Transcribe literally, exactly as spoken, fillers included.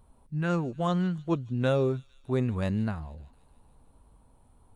No one would know when when now.